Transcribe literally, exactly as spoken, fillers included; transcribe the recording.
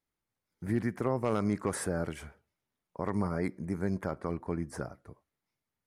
Vi ritrova l'amico Serge, ormai diventato alcolizzato.